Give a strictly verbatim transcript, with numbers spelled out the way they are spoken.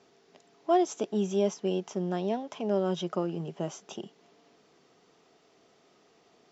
what is the easiest way to Nanyang Technological University